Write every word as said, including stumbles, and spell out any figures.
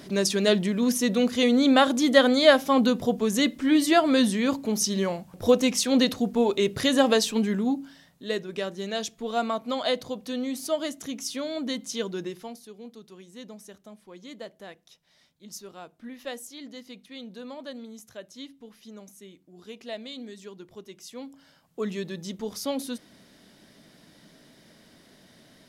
national du loup s'est donc réuni mardi dernier afin de proposer plusieurs mesures conciliant protection des troupeaux et préservation du loup. L'aide au gardiennage pourra maintenant être obtenue sans restriction. Des tirs de défense seront autorisés dans certains foyers d'attaque. Il sera plus facile d'effectuer une demande administrative pour financer ou réclamer une mesure de protection. Au lieu de dix pour cent, ce